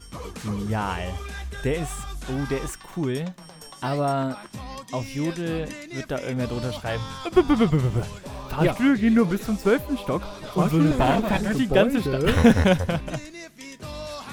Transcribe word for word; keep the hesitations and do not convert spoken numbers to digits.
Genial. Der ist, oh, der ist cool, aber auf Jodel wird da irgendwer drunter schreiben. Fahrstühle ja. gehen nur bis zum zwölften Stock und so eine Bahn fährt durch die ganze Stadt.